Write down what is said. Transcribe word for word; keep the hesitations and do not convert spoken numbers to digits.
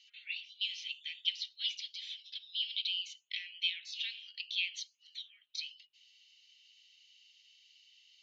Rave music that gives voice to different communities and their struggle against authority.